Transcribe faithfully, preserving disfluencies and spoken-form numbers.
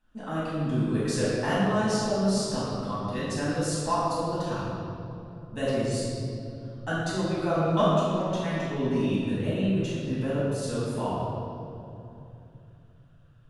I can do except analyze some of the stomach contents and the spots on the towel. That is, until we've got a much more tangible lead than any which have developed so far.